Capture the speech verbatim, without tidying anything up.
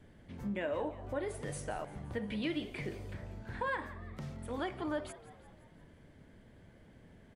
No, what is this though? The Beauty Coupe. Huh, it's a liquid lipstick.